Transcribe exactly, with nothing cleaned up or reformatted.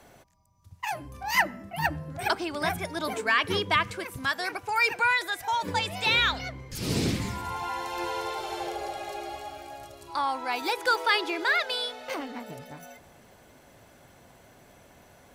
Okay, well, let's get little Draggy back to its mother before he burns this whole place down. All right, let's go find your mommy.